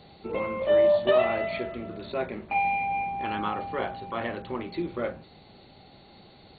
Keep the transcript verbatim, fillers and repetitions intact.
One, three, slide, shifting to the second, and I'm out of frets. If I had a twenty-two fret